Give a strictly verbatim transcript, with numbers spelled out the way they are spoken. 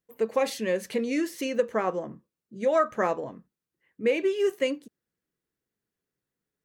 the question is, can you see the problem? Your problem. Maybe you think